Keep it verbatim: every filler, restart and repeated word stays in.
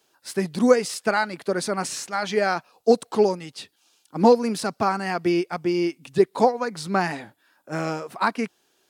z tej druhej strany, ktoré sa nás snažia odkloniť. A modlím sa, Páne, aby, aby kdekoľvek sme, v akej